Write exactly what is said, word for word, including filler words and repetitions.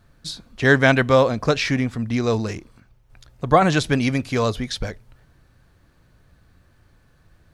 Jared Vanderbilt, and clutch shooting from D'Lo late. LeBron has just been even keel as we expect.